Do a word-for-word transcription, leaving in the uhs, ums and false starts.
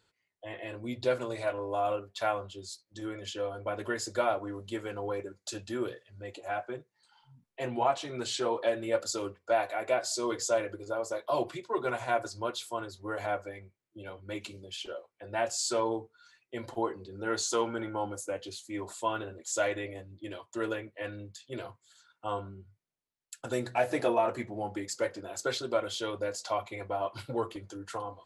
And, and we definitely had a lot of challenges doing the show. And by the grace of God, we were given a way to, to do it and make it happen. And watching the show and the episode back, I got so excited because I was like, oh, people are going to have as much fun as we're having, you know, making the show. And that's so important. And there are so many moments that just feel fun and exciting and, you know, thrilling. And, you know, um, I think I think a lot of people won't be expecting that, especially about a show that's talking about working through trauma.